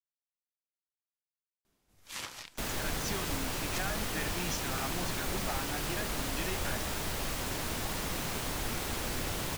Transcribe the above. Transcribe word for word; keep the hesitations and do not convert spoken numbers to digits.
Azioni musicali permisero alla musica cubana di raggiungere i prestiti.